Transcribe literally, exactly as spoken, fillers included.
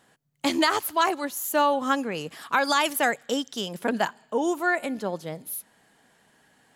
And that's why we're so hungry. Our lives are aching from the overindulgence